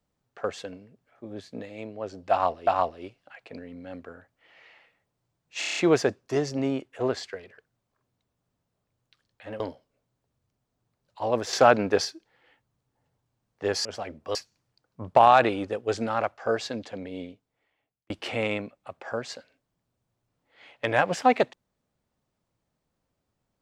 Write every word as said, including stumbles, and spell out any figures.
person whose name was Dolly. Dolly, I can remember. She was a Disney illustrator. And it, all of a sudden, this, this was like body that was not a person to me became a person. And that was like a